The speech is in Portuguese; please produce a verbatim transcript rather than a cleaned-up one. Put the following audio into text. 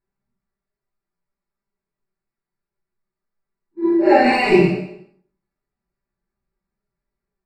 Não tem.